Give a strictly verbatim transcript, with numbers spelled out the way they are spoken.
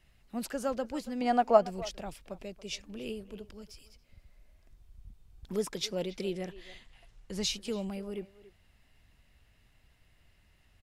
Он сказал, да пусть на меня накладывают штрафы по пять тысяч рублей, я их буду платить. Выскочила ретривер, защитила моего ребенка.